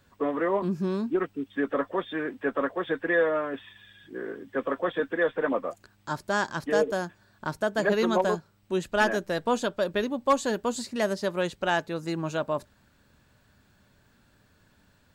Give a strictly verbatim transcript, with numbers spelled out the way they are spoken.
Οκτώβριο, mm-hmm. γύρω στις τετρακόσια τρία στρέμματα. Αυτά, αυτά, και, τα, αυτά τα χρήματα μόνο, που εισπράτεται, ναι. πόσα, περίπου πόσες, πόσες χιλιάδες ευρώ εισπράττει ο Δήμος από αυτό?